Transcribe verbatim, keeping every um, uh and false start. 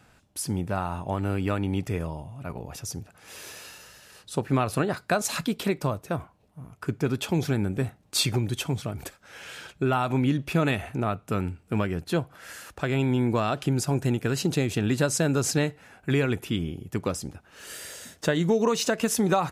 없습니다. 어느 연인이 되어 라고 하셨습니다. 소피 마르소는 약간 사기 캐릭터 같아요. 그때도 청순했는데 지금도 청순합니다. 라붐 일 편에 나왔던 음악이었죠. 박영님과 김성태님께서 신청해 주신 리차드 샌더슨의 리얼리티 듣고 왔습니다. 자, 이 곡으로 시작했습니다.